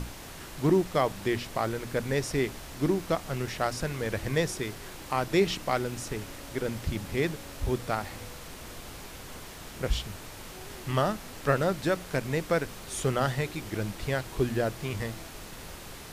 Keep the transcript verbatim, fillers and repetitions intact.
गुरु का उपदेश पालन करने से, गुरु का अनुशासन में रहने से, आदेश पालन से ग्रंथि भेद होता है। प्रश्न, माँ, प्रणव जप करने पर सुना है कि ग्रंथियां खुल जाती हैं।